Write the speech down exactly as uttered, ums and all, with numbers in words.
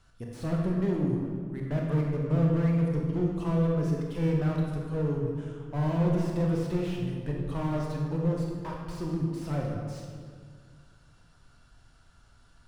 Yet something new, remembering the murmuring of the blue column as it came out of the cove, all this devastation had been caused in almost absolute silence.